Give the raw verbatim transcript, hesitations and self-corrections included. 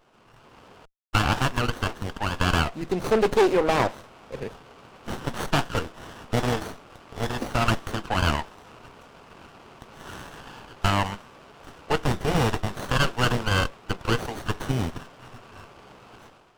I, I had noticed that, so you pointed that out. You can syndicate your mouth. Exactly. It is, it is Sonic two point oh. Um, what they did, instead of letting the, the bristles fatigue,